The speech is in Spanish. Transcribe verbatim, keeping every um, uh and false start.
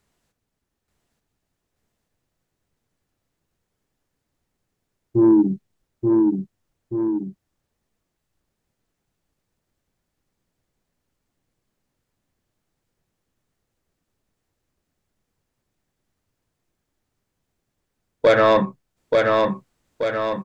Mm, mm, mm. Bueno, bueno, bueno.